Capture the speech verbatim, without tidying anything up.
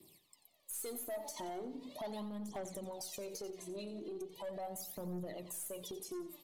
Since that time, Parliament has demonstrated real independence from the executive.